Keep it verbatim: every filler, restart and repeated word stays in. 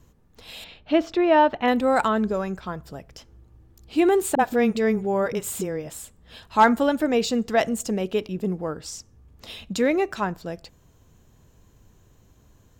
History of and/or ongoing conflict. Human suffering during war is serious. Harmful information threatens to make it even worse. During a conflict,